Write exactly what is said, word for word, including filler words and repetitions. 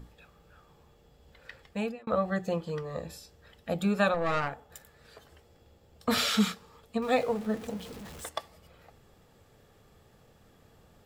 I don't know. Maybe I'm overthinking this. I do that a lot. Am I overthinking this?